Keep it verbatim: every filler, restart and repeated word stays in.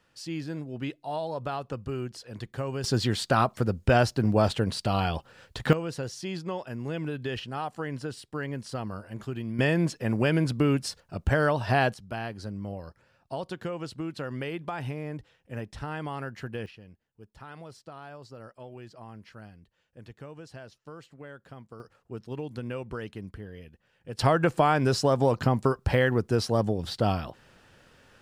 season will be all about the boots, and Tecovas is your stop for the best in Western style. Tecovas has seasonal and limited edition offerings this spring and summer, including men's and women's boots, apparel, hats, bags, and more. All Tecovas boots are made by hand in a time-honored tradition with timeless styles that are always on trend. And Tecovas has first wear comfort with little to no break-in period. It's hard to find this level of comfort paired with this level of style.